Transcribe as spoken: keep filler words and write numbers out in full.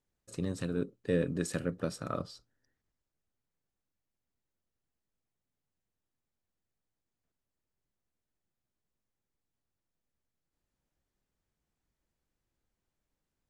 tienen ser de, de- de ser reemplazados.